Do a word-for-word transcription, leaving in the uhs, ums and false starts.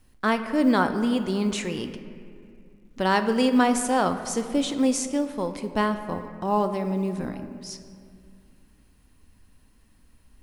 I could not lead the intrigue, but I believe myself sufficiently skillful to baffle all their maneuverings.